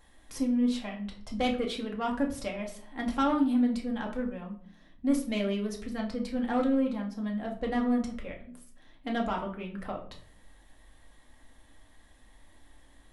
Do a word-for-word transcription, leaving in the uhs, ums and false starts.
soon returned, to beg that she would walk upstairs, and following him into an upper room, Miss Maylie was presented to an elderly gentleman of benevolent appearance, in a bottle-green coat.